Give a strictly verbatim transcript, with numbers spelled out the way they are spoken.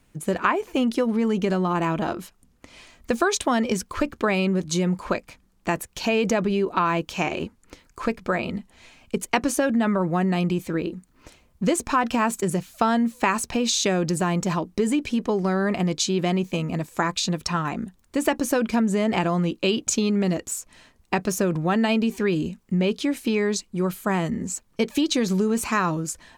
that I think you'll really get a lot out of. The first one is Kwik Brain with Jim Kwik. That's K W I K, Kwik Brain. It's episode number one ninety-three. This podcast is a fun, fast-paced show designed to help busy people learn and achieve anything in a fraction of time. This episode comes in at only eighteen minutes. Episode one ninety-three, Make Your Fears Your Friends. It features Lewis Howes,